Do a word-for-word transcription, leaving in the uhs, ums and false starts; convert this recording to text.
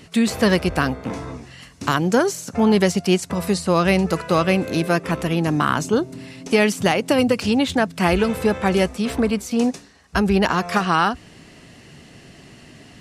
Düstere Gedanken. Anders Universitätsprofessorin Doktorin Eva Katharina Masel, die als Leiterin der klinischen Abteilung für Palliativmedizin am Wiener A K H